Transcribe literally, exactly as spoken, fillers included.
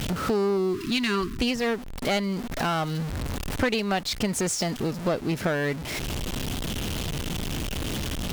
who, you know, these are, and um, pretty much consistent with what we've heard.